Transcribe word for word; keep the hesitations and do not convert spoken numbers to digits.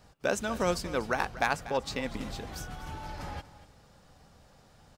best known for hosting the Rat Basketball Championships.